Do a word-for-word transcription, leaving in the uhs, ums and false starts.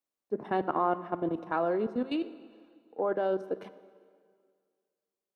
depend on how many calories you eat, or does the